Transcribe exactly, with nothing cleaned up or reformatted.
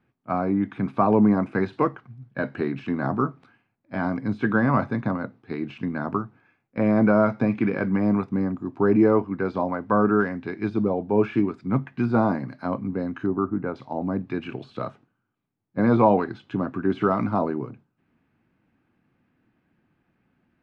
Uh, you can follow me on Facebook at Paige Nienaber, and Instagram, I think I'm at Paige Nienaber. And uh, thank you to Ed Mann with Mann Group Radio, who does all my barter, and to Isabel Boshi with Nook Design out in Vancouver, who does all my digital stuff. And as always, to my producer out in Hollywood,